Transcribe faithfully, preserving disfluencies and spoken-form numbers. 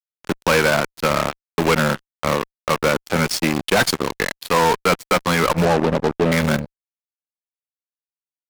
to play that uh, the winner of, of that Tennessee Jacksonville game. So that's definitely a more winnable game, and